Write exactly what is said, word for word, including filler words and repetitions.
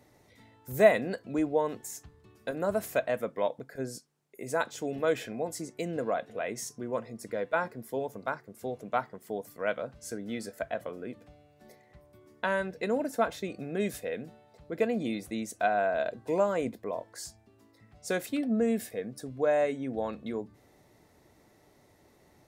Then we want another forever block because his actual motion, once he's in the right place, we want him to go back and forth and back and forth and back and forth forever, so we use a forever loop. And in order to actually move him, we're going to use these uh, glide blocks. So if you move him to where you want your